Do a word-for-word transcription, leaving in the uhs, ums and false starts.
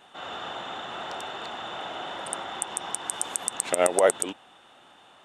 Try and wipe the